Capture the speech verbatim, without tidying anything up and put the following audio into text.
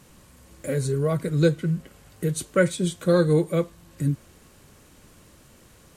as the rocket lifted its precious cargo up in